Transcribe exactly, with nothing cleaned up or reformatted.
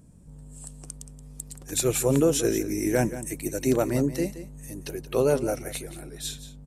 Esos fondos se dividirán equitativamente entre todas las regionales.